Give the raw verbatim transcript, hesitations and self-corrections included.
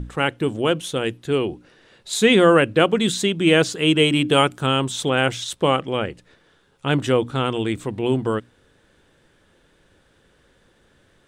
Attractive website, too. See her at W C B S eight eighty dot com slash spotlight. I'm Joe Connolly for Bloomberg.